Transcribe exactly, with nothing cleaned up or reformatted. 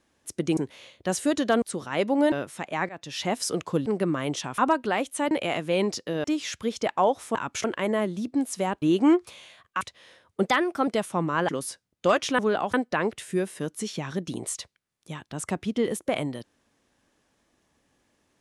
Bedingungen. Das führte dann zu Reibungen, äh, verärgerte Chefs und Kollegengemeinschaft. Aber gleichzeitig, er erwähnt, äh, spricht er auch von Abstand einer liebenswerten Legen. Und dann kommt der formale Schluss. Deutschland wohl auch dankt für vierzig Jahre Dienst. Ja, das Kapitel ist beendet.